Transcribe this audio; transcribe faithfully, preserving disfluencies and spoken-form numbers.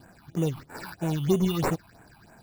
play. Uh, video is